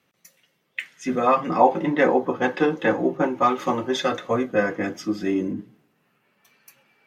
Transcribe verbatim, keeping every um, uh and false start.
Sie waren auch in der Operette "Der Opernball" von Richard Heuberger zu sehen.